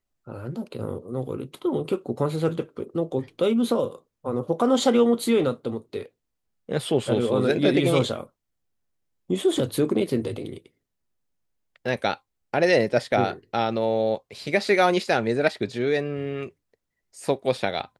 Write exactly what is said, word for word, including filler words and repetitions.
あ、なんだっけな、なんかレッドドーム結構完成されてるっぽい。なんかだいぶさ、あの、他の車両も強いなって思って、いや、そうある、そうそう。あの、輸全体的に、輸送車。輸送車強くね全体的に。なんか、あれだよね、確か、うん。あのー東側にしては珍しくじゅうえん走行車が